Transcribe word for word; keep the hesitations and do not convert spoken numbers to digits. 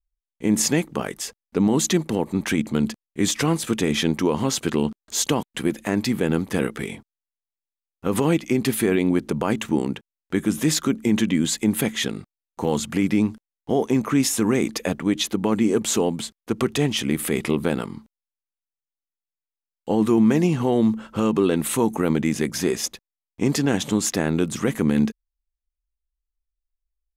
In snake bites, the most important treatment is transportation to a hospital stocked with anti-venom therapy. Avoid interfering with the bite wound because this could introduce infection, cause bleeding, or increase the rate at which the body absorbs the potentially fatal venom. Although many home, herbal and folk remedies exist, international standards recommend